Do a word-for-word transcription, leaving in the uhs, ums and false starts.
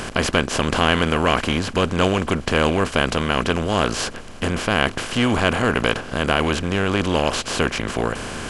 I spent some time in the Rockies, but no one could tell where Phantom Mountain was. In fact, few had heard of it, and I was nearly lost searching for it.